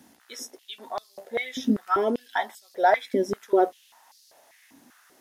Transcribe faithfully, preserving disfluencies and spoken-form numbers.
ist im europäischen Rahmen ein Vergleich der Situation